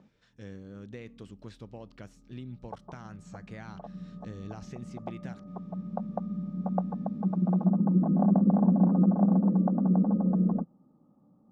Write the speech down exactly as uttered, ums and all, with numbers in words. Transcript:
eh, detto su questo podcast l'importanza che ha eh, la sensibilità.